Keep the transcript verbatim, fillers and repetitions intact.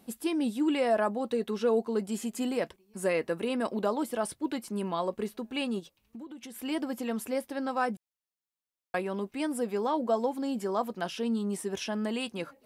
С теми Юлия работает уже около десяти лет. За это время удалось распутать немало преступлений. Будучи следователем следственного отдела, району Пенза вела уголовные дела в отношении несовершеннолетних.